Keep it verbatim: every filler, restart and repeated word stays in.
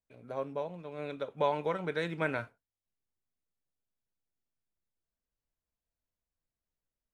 Daun bawang dengan da- bawang goreng bedanya di mana?